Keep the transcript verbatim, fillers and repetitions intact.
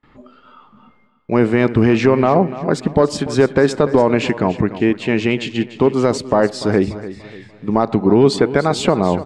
um evento regional, mas que pode se dizer até estadual, né, Chicão? Porque tinha gente de todas as partes aí, do Mato Grosso e até nacional.